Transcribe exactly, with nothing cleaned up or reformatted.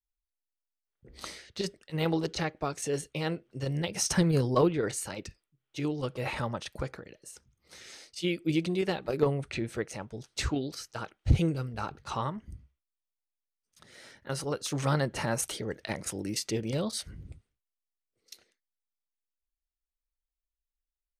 Just enable the checkboxes, and the next time you load your site, do look at how much quicker it is. So you, you can do that by going to, for example, tools dot pingdom dot com. And so let's run a test here at X L E Studios.